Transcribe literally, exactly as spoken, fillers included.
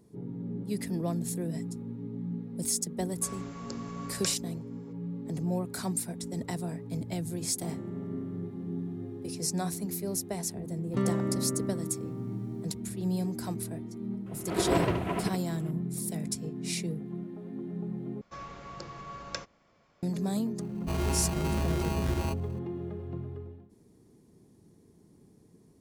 you can run through it with stability, cushioning, and more comfort than ever in every step. Because nothing feels better than the adaptive stability and premium comfort of the J. Kayano thirty shoe. Sound mind, sound body.